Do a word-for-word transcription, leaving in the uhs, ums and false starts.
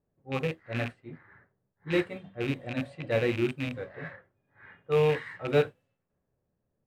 वो है एनएफसी, लेकिन अभी एनएफसी ज़्यादा यूज़ नहीं करते। तो अगर